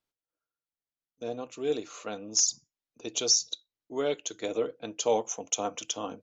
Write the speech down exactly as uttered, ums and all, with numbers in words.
They're not really friends, they just work together and talk from time to time.